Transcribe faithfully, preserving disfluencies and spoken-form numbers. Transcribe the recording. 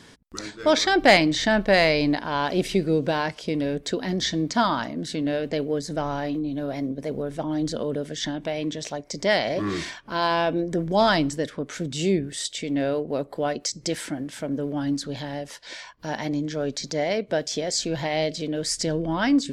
Well, Champagne, Champagne, uh, if you go back, you know, to ancient times, you know, there was vine, you know, and there were vines all over Champagne, just like today. Mm. Um, the wines that were produced, you know, were quite different from the wines we have uh, and enjoy today. But yes, you had, you know, still wines.